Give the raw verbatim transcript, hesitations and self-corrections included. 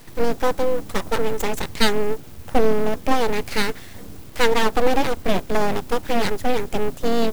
อันนี้ก็ต้องขอความเห็นใจจากทางคุณนุชด้วยนะคะทางเราก็ไม่ได้เอาเปรียบเลยแล้วก็พยายามช่วยอย่างเต็มที่